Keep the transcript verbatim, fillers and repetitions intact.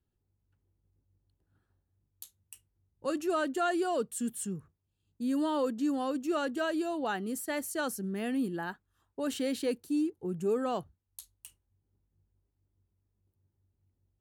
Ojú ọjọ́ yóò tutù. Ìwọ̀n òdiwọ̀n ojú ọjọ́ yóò wà ní Celsius mẹ́rìnlá. Ó ṣeéṣe kí òjò rọ̀.